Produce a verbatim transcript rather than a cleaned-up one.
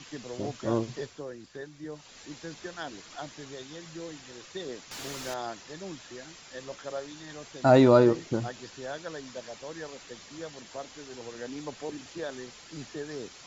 que provoca uh-huh. estos incendios intencionales. Antes de ayer yo ingresé una denuncia en los carabineros ahí va, ahí va. a que se haga la indagatoria respectiva por parte de los organismos policiales y se dé